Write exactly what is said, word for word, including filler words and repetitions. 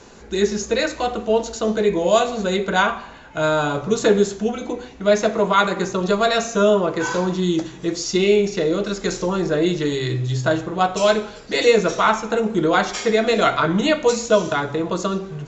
Esses três, quatro pontos que são perigosos aí para uh, o serviço público, e vai ser aprovada a questão de avaliação, a questão de eficiência e outras questões aí de, de estágio probatório. Beleza, passa tranquilo, eu acho que seria melhor. A minha posição, tá? Tem a posição